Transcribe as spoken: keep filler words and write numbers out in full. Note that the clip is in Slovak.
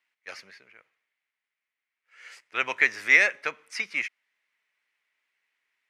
Ja si myslím, že jo. Lebo keď zvier... to cítiš,